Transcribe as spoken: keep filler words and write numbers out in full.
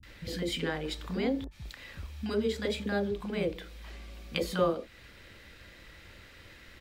selecionar este documento. Uma vez selecionado o documento, é só